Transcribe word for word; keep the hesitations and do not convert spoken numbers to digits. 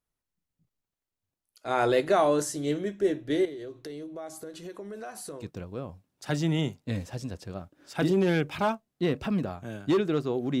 Ah, legal. Assim, M P B eu tenho bastante recomendação. 있더라고요. 사진이 예, 사진 자체가 사진을 팔아? 예, 팝니다. 예. 예를 들어서 우리